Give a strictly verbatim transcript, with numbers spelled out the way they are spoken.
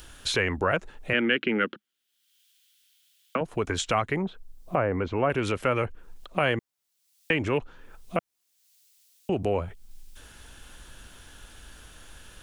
same breath, and making the elf with his stockings. I am as light as a feather. I am an angel. I am a boy.